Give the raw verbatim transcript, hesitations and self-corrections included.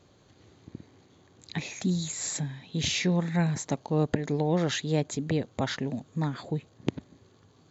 алиса еще раз такое предложишь я тебе пошлю нахуй